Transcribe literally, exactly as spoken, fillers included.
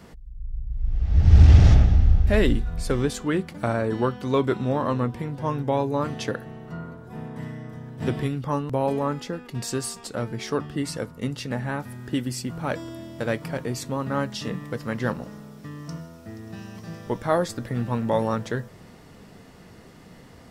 Hey, so this week I worked a little bit more on my ping pong ball launcher. The ping pong ball launcher consists of a short piece of inch and a half P V C pipe that I cut a small notch in with my Dremel. What powers the ping pong ball launcher